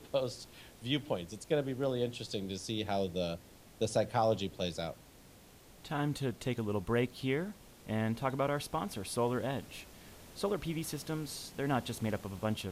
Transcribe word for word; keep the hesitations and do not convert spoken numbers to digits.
opposed viewpoints. It's going to be really interesting to see how the, the psychology plays out. Time to take a little break here and talk about our sponsor, Solar Edge. Solar P V systems, they're not just made up of a bunch of